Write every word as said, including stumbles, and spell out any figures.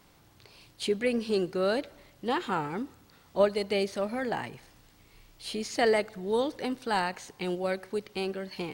to bring him good, not harm, all the days of her life. She selected wool and flax and worked with angered hands.